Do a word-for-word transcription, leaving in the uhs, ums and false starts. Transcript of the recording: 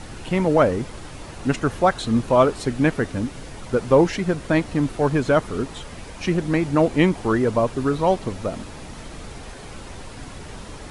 came away, Mister Flexen thought it significant that though she had thanked him for his efforts, she had made no inquiry about the result of them.